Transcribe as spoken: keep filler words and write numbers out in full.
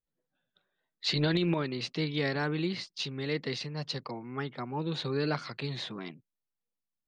Sinonimoen hiztegia erabiliz, tximeleta izendatzeko hamaika modu zeudela jakin zuen.